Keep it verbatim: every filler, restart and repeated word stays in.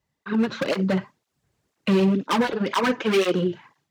محمد فؤاد ده. آمم عمر عمر كمال.